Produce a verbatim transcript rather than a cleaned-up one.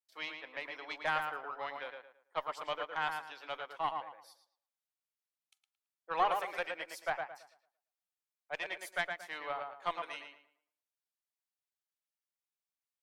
week, and maybe the week after, we're going to cover some other passages and other topics. There are a lot of things I didn't expect. I didn't expect to uh, come to the